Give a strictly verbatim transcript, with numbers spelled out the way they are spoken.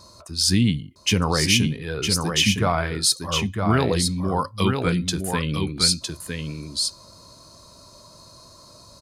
The Z generation Z is generation that you guys that are you guys really more open really to more things. Open to things.